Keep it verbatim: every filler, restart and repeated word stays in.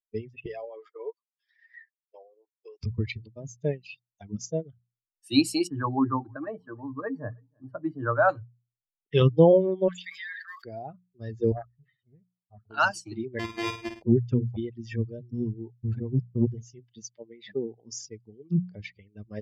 bem fiel ao jogo. Então eu tô curtindo bastante. Tá gostando? Sim, sim, você jogou o jogo também? Você jogou os dois, né? Não sabia se tinha jogado? Eu não, não cheguei a jogar, mas eu ah, streamer, curto ouvir eles jogando o, o jogo todo, assim, principalmente o, o segundo, que acho que ainda mais